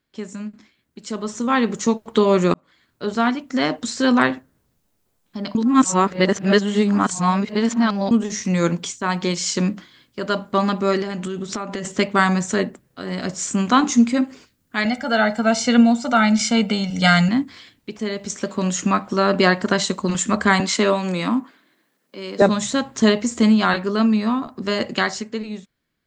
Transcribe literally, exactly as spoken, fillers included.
Herkesin bir çabası var ya bu çok doğru. Özellikle bu sıralar hani olmazsa biraz üzülmezsin ama biraz yani onu düşünüyorum kişisel gelişim ya da bana böyle hani duygusal destek vermesi e, açısından. Çünkü her ne kadar arkadaşlarım olsa da aynı şey değil yani. Bir terapistle konuşmakla bir arkadaşla konuşmak aynı şey olmuyor. E, Ya Sonuçta terapist seni yargılamıyor ve gerçekleri